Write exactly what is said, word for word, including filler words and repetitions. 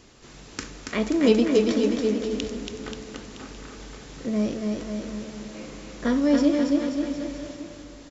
I think maybe maybe maybe maybe like like like uh what is it